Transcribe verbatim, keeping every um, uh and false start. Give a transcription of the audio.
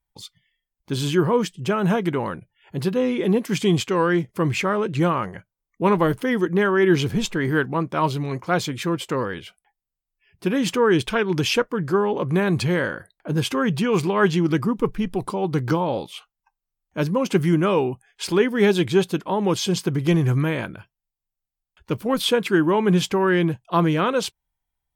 This is your host, John Hagedorn, and today an interesting story from Charlotte Young, one of our favorite narrators of history here at one thousand one Classic Short Stories. Today's story is titled The Shepherd Girl of Nanterre, and the story deals largely with a group of people called the Gauls. As most of you know, slavery has existed almost since the beginning of man. The fourth century Roman historian Ammianus